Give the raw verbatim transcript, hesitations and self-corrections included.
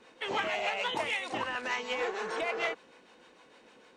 Get it to the menu! Get it!